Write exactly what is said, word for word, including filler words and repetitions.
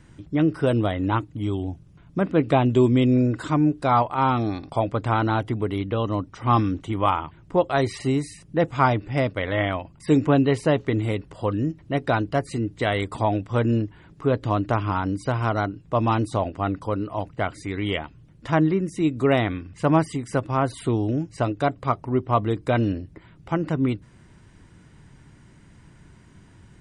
ยังเคลื่อนไหวหนักอยู่มันเป็นการดูหมิ่นคำกล่าวอ้างของประธานาธิบดีโดนัลด์ทรัมป์ที่ว่าพวก ไอซิส ได้พ่ายแพ้ไปแล้วซึ่งเพิ่นได้ใช้เป็นเหตุผลในการตัดสินใจของเพิ่นเพื่อถอนทหารสหรัฐประมาณ สองพัน คนออกจากซีเรียท่านลินซีแกรมสมาชิกสภาสูงสังกัดพรรครีพับลิกันพันธมิตร